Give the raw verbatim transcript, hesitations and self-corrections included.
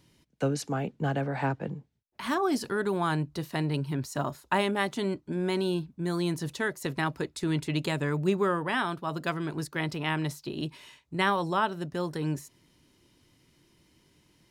those might not ever happen. How is Erdogan defending himself? I imagine many millions of Turks have now put two and two together. We were around while the government was granting amnesty. Now a lot of the buildings...